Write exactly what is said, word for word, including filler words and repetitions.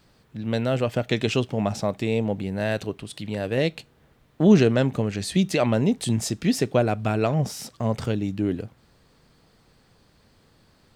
Maintenant, je dois faire quelque chose pour ma santé, mon bien-être, tout ce qui vient avec. Ou je m'aime comme je suis. Tu sais, à un moment donné, tu ne sais plus c'est quoi la balance entre les deux, là.